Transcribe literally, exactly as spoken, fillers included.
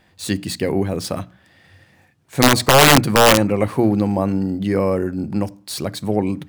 psykiska ohälsa. För man ska ju inte vara i en relation om man gör något slags våld